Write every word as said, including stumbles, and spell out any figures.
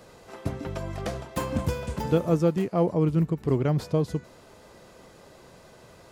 د ازادي او اوریدونکو پروګرام ستاسو